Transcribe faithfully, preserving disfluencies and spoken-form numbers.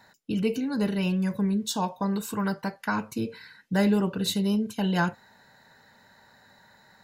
Il declino del regno cominciò quando furono attaccati dai loro precedenti alleati.